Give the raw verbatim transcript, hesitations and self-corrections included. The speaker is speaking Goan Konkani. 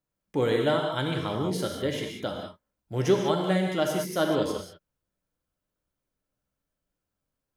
पळयलां आनी हांवूय सध्या शिकतां. म्हज्यो ऑनलायन क्लासीस चालू आसात.